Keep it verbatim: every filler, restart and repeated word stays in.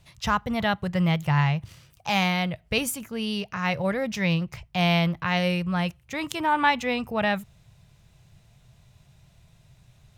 chopping it up with the Ned guy. And basically, I order a drink, and I'm like drinking on my drink, whatever.